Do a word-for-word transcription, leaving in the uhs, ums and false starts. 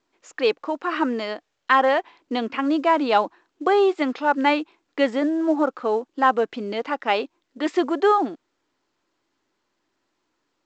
स्क्रेपखौ फाहामनो आरो नोंथांनि गारिआव बै जोंख्लाबनाय, गोजोन महरखौ लाबोफिन्नो थाखाय गोसो गुदुं।